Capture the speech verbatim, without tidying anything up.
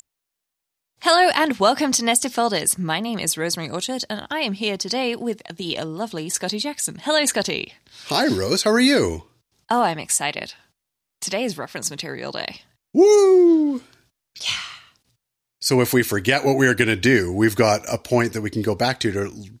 Hello and welcome to Nested Folders. My name is Rosemary Orchard and I am here today with the lovely Scotty Jackson. Hello, Scotty. Hi, Rose. How are you? Oh, I'm excited. Today is reference material day. Woo! Yeah. So if we forget what we are going to do, we've got a point that we can go back to to